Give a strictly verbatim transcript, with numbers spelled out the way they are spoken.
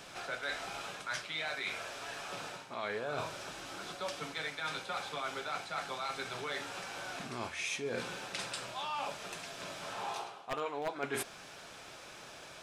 Cedric Macchiadi. Oh, yeah. Well, stopped him getting down the touchline with that tackle out in the wing. Oh, shit. Oh! I don't know what my def